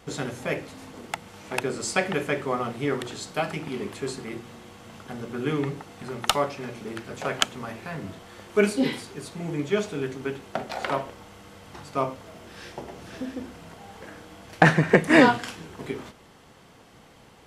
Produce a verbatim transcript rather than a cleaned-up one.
percent effect. In fact, there's a second effect going on here, which is static electricity, and the balloon is unfortunately attracted to my hand. But it's, it's, it's moving just a little bit. Stop. Stop. Stop. Okay.